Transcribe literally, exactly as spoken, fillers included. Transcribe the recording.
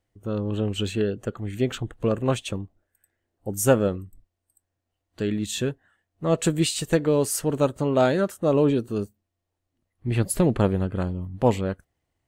Uważam, że się jakąś większą popularnością, odzewem tutaj liczy. No oczywiście tego Sword Art Online, no to na luzie to miesiąc temu prawie nagrałem. Boże, jak